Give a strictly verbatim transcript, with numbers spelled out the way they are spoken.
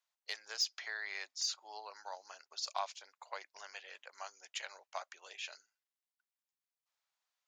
In this period, school enrollment was often quite limited among the general population.